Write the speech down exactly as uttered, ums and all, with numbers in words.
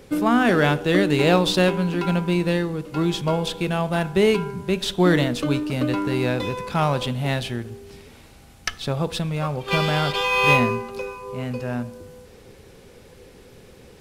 Flyer out there. The L sevens are going to be there with Bruce Molsky and all that. Big, big square dance weekend at the uh, at the college in Hazard. So I hope some of y'all will come out then. And uh,